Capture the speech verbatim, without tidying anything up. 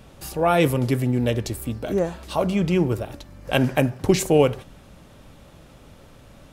thrive on giving you negative feedback. Yeah. How do you deal with that and, and push forward?